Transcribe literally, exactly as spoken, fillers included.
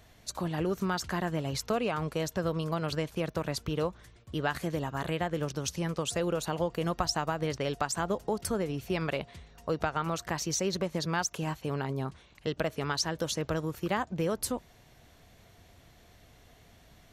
con la luz más cara de la historia, aunque este domingo nos dé cierto respiro y baje de la barrera de los doscientos euros, algo que no pasaba desde el pasado ocho de diciembre. Hoy pagamos casi seis veces más que hace un año. El precio más alto se producirá de ocho